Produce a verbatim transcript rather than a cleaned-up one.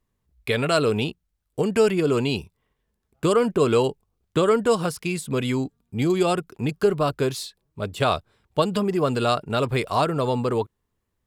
కెనడాలోని ఒంటారియోలోని టొరంటోలో Toronto Huskies మరియు New York Knickerbockers మధ్య పంతొమ్మిది వందల నలభై ఆరు నవంబర్ ఒకటి.